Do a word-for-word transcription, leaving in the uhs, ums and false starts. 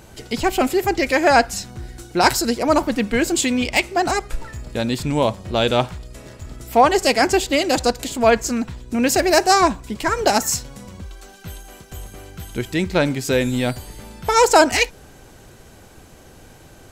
Ich habe schon viel von dir gehört. Plagst du dich immer noch mit dem bösen Genie Eggman ab? Ja, nicht nur, leider. Vorhin ist der ganze Schnee in der Stadt geschmolzen. Nun ist er wieder da. Wie kam das? Durch den kleinen Gesellen hier. Bowser und Egg...